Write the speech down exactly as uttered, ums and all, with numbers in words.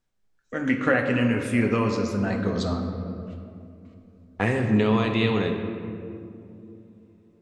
We're gonna be cracking into a few of those as the night goes on. I have no idea what a